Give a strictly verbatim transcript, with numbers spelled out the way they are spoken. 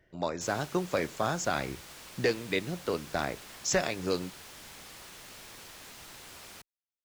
mọi giá cũng phải phá giải, đừng để nó tồn tại, sẽ ảnh hưởng